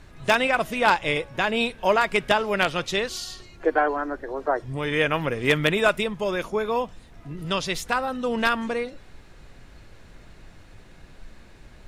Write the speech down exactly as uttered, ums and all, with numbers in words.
Dani García. Eh, Dani, hola, ¿qué tal? Buenas noches. ¿Qué tal? Buenas noches, ¿cómo estáis? Muy bien, hombre. Bienvenido a Tiempo de Juego. Nos está dando un hambre